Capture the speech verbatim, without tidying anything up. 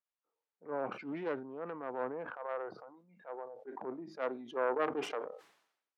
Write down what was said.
راهجویی از میان موانع خبررسانی می‌تواند به کلی سرگیجه‌آور بشود.